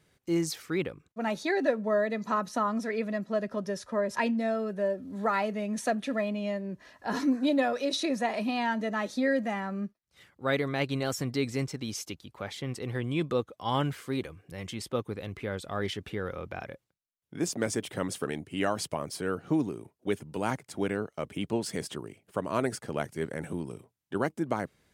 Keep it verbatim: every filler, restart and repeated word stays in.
is freedom. When I hear the word in pop songs or even in political discourse, I know the writhing subterranean, um, you know, issues at hand, and I hear them. Writer Maggie Nelson digs into these sticky questions in her new book, On Freedom, and she spoke with N P R's Ari Shapiro about it. This message comes from N P R sponsor Hulu, with Black Twitter, A People's History, from Onyx Collective and Hulu. Directed by